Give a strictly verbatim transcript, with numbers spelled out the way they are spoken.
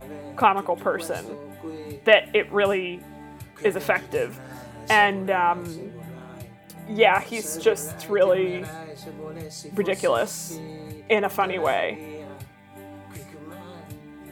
comical person that it really is effective. And um, yeah, he's just really ridiculous in a funny way.